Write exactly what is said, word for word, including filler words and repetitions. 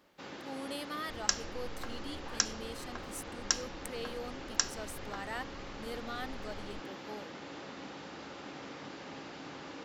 पुणेमा रहेको three D animation studio crayon पिक्चर्सद्वारा निर्माण गरिएको हो।